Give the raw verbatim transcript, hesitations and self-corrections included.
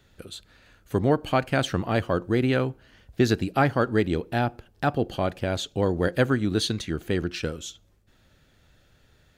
For more podcasts from iHeartRadio, visit the iHeartRadio app, Apple Podcasts, or wherever you listen to your favorite shows.